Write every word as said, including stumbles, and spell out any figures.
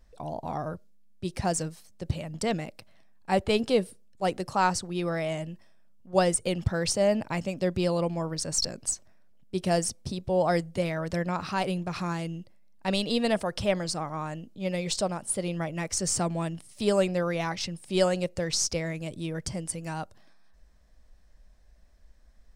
all are because of the pandemic. I think if, like, the class we were in was in person, I think there'd be a little more resistance because people are there. They're not hiding behind, I mean, even if our cameras are on, you know, you're still not sitting right next to someone, feeling their reaction, feeling if they're staring at you or tensing up.